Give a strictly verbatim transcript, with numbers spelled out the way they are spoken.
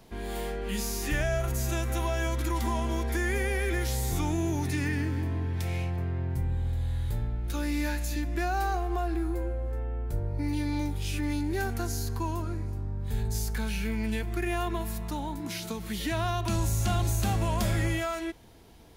И сердце твое к другому ты лишь судишь, то я тебя молю, не мучь меня тоской. Скажи мне прямо в том, чтоб я был сам собой. Я